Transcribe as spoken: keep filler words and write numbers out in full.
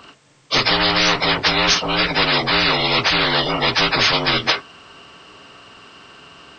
Jakin-minak urteaz joan baino gehiago dakien lagun batek esan dit.